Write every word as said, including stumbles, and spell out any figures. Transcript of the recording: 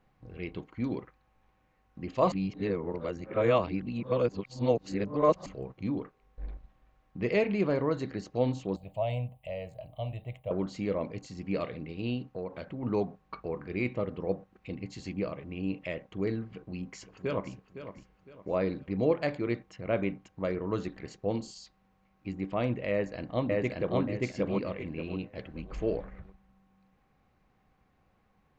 rate of cure. The fast virologic the Palatosnox for cure. The early virologic response was defined as an undetectable serum H C V R N A or a two log or greater drop in H C V R N A at twelve weeks of therapy, while the more accurate rapid virologic response is defined as an undetectable H C V R N A at week four.